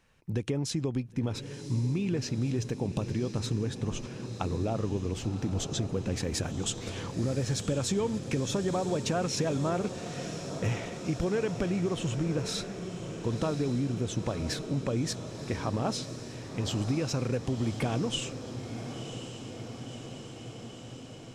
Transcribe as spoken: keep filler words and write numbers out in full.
de que han sido víctimas miles y miles de compatriotas nuestros a lo largo de los últimos cincuenta y seis años. Una desesperación que los ha llevado a echarse al mar eh, y poner en peligro sus vidas con tal de huir de su país. Un país que jamás, en sus días republicanos,